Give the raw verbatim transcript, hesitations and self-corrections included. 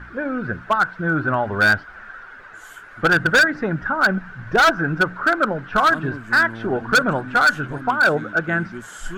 News and Fox News and all the rest. But at the very same time, dozens of criminal charges, actual criminal charges, were filed against